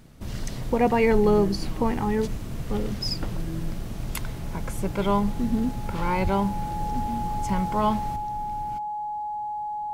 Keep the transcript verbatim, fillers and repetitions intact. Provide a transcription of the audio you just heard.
What about your lobes? Point all your lobes. Occipital, mm-hmm. parietal, mm-hmm. temporal.